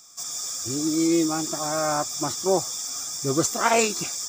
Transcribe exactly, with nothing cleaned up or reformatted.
Ini mantap Mas Bro, double strike.